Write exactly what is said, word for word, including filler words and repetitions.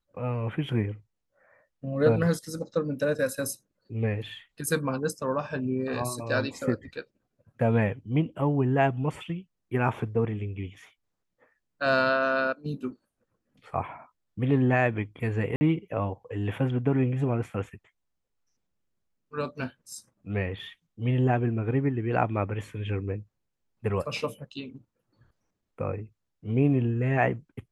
اه مفيش غيره. ورياض طيب محرز كسب اكتر من ثلاثه اساسا. ماشي. كسب مع ليستر وراح السيتي اه عادي يكسب قد السيتي. كده. تمام، مين أول لاعب مصري يلعب في الدوري الإنجليزي؟ آه ميدو. صح. مين اللاعب الجزائري اه اللي فاز بالدوري الإنجليزي مع ليستر سيتي؟ رياض محرز. ماشي. مين اللاعب المغربي اللي بيلعب مع باريس سان جيرمان دلوقتي؟ اشرف حكيمي. طيب مين اللاعب